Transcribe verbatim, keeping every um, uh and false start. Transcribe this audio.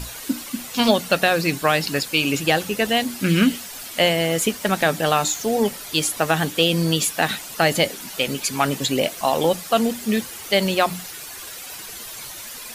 Mutta täysin priceless fiilis jälkikäteen. Mm-hmm. Sitten mä käyn pelaamaan sulkkista, vähän tennistä. Tai se tenniksi mä oon niin aloittanut nytten. Ja